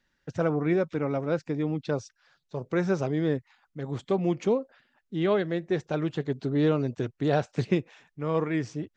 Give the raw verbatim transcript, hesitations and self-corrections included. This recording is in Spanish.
estar aburrida, pero la verdad es que dio muchas sorpresas. A mí me, me gustó mucho. Y obviamente esta lucha que tuvieron entre Piastri, Norris y,